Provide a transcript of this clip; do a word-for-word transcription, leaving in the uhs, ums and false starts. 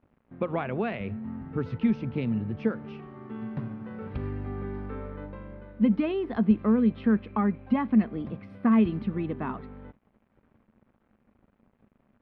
But right away, persecution came into the church. The days of the early church are definitely exciting to read about.